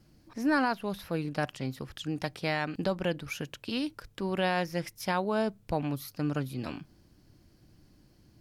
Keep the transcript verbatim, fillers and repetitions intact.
znalazło swoich darczyńców, czyli takie dobre duszyczki, które zechciały pomóc tym rodzinom.